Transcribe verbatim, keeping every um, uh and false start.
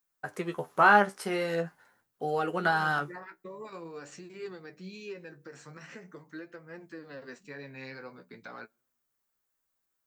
típicos parches o No, alguna... ya todo así, me metí en el personaje completamente, me vestía de negro, me pintaba